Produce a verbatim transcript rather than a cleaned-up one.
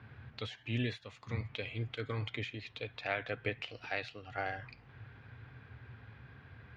Das Spiel ist aufgrund der Hintergrundgeschichte Teil der Battle Isle-Reihe.